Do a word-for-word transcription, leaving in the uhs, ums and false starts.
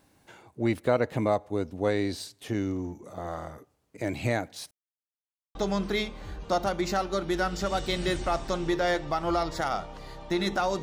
We've got to come up with ways to uh, enhance. তথা বিশালগড় বিধানসভা কেন্দ্রের প্রাক্তন বিধায়ক বানুলাল সাহা তিনি তাও